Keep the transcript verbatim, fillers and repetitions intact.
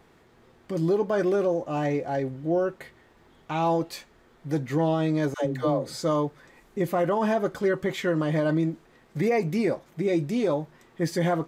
But little by little, I, I work out the drawing as I go. So if I don't have a clear picture in my head, I mean, the ideal, the ideal is to have a